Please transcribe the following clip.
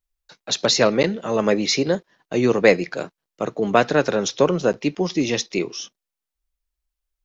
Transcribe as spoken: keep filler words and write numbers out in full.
Especialment en la medicina ayurvèdica, per combatre trastorns de tipus digestius.